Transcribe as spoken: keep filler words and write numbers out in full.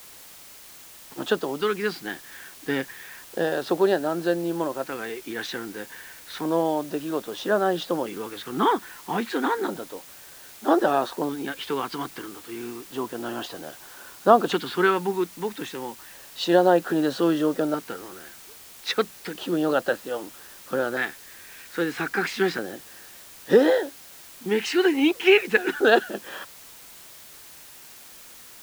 ちょっと驚きですね。で、えー、そこには何千人もの方がいらっしゃるんで、その出来事を知らない人もいるわけですけど、なあいつは何なんだと、なんであそこに人が集まってるんだという状況になりましてね、なんかちょっとそれは僕僕としても知らない国でそういう状況になったのはね、ちょっと気分良かったですよ、これはね。それで錯覚しましたね。えー、メキシコで人気みたいなね